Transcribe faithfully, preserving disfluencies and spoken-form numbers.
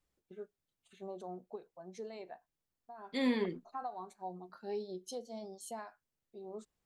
就是就是那种鬼魂之类的。那嗯他的王朝我们可以借鉴一下，比如